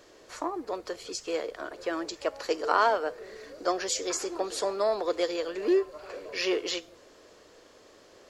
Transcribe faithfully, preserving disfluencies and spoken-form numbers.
dont un fils qui a, qui a un handicap très grave. Donc je suis restée comme son ombre derrière lui. J'ai, j'ai